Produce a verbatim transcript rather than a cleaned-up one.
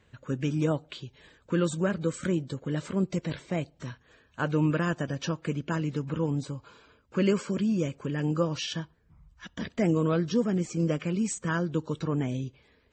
Quei begli occhi, quello sguardo freddo, quella fronte perfetta, adombrata da ciocche di pallido bronzo, quell'euforia e quell'angoscia appartengono al giovane sindacalista Aldo Cotronei,